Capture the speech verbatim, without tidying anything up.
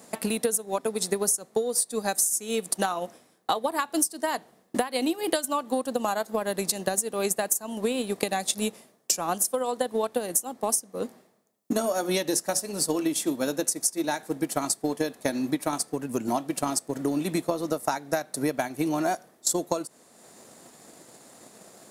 liters of water which they were supposed to have saved now. Uh, what happens to that? That anyway does not go to the Marathwada region, does it? Or is that some way you can actually transfer all that water? It's not possible. No, uh, we are discussing this whole issue, whether that sixty lakh would be transported, can be transported, will not be transported, only because of the fact that we are banking on a so-called